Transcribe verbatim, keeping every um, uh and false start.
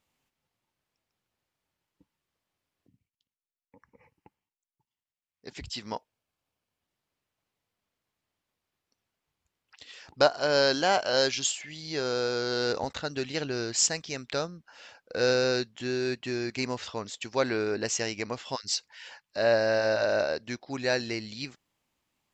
Effectivement. Bah euh, là, euh, je suis euh, en train de lire le cinquième tome euh, de, de Game of Thrones. Tu vois le, la série Game of Thrones. Euh, du coup, là, les livres.